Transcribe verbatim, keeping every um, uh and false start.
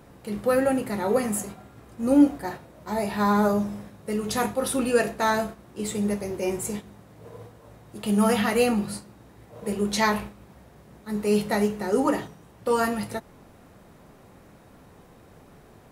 que el pueblo nicaragüense nunca ha dejado de luchar por su libertad y su independencia, y que no dejaremos de luchar ante esta dictadura toda nuestra